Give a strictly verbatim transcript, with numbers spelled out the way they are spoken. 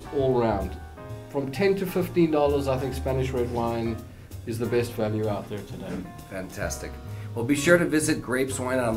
all round. From ten to fifteen dollars, I think Spanish red wine is the best value out there today. Fantastic. Well, be sure to visit Grapes Wine on